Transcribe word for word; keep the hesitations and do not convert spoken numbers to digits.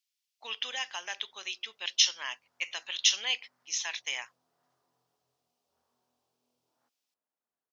Kulturak aldatuko ditu pertsonak, eta pertsonek gizartea.